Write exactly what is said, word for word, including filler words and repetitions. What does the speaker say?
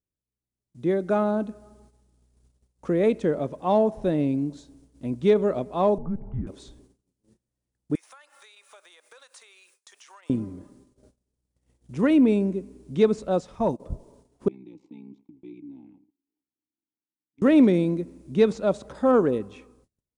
Dear God, creator of all things and giver of all good gifts, we thank thee for the ability to dream. Dreaming gives us hope when there seems to be none. Dreaming gives us courage